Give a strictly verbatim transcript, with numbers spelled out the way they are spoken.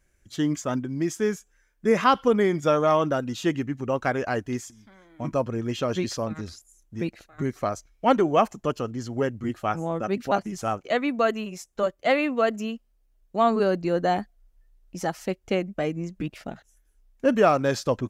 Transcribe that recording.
chinks and the misses, the happenings around and the shaky people don't carry I T C hmm. on top of the relationship somethings. Breakfast. breakfast. One day we have to touch on this word breakfast. Well, that breakfast is, have. Everybody is taught. Everybody, one way or the other, is affected by this breakfast. Maybe our next topic